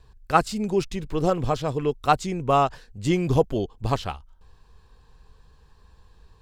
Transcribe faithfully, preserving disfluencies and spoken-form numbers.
Kachin গোষ্ঠীর প্রধান ভাষা হল কাচিন বা জিঙ্ঘপো ভাষা